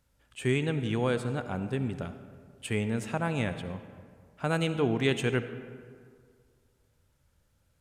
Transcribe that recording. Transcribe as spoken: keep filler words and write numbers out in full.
죄인은 미워해서는 안 됩니다. 죄인은 사랑해야죠. 하나님도 우리의 죄를